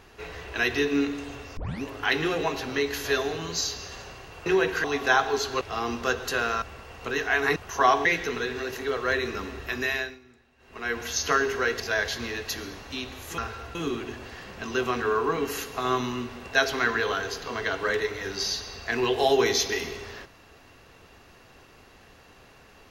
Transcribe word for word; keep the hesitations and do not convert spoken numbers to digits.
And I didn't, I knew I wanted to make films. I knew I'd create, that was what, um, but, uh, but I, and I probably write them, but I didn't really think about writing them. And then when I started to write, because I actually needed to eat food and live under a roof, um, that's when I realized, oh my God, writing is, and will always be,